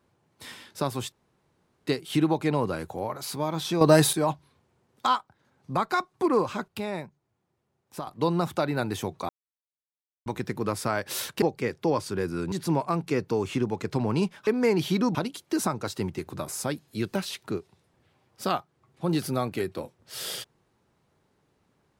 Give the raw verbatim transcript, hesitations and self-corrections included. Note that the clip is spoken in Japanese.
さあそして昼ボケのお題、これ素晴らしいお題っすよ。あ、バカップル発見。さあどんなふたりなんでしょうか。ボケてください。ボケと忘れず、実もアンケートを昼ボケともに懸命に昼張り切って参加してみてください。ゆたしく。さあ本日のアンケート、